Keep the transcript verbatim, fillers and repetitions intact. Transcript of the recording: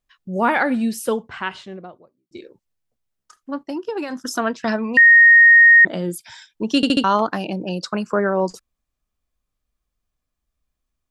Why are you so passionate about what you do? Well, thank you again for so much for having me. Is Nikki Gal. I am a twenty-four year old